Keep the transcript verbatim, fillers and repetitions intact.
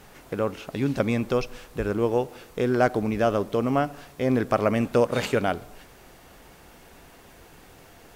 en los ayuntamientos, desde luego en la comunidad autónoma, en el Parlamento regional.